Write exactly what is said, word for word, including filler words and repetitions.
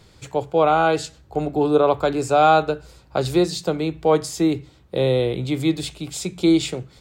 corporais, como gordura localizada. Às vezes também pode ser é, indivíduos que se queixam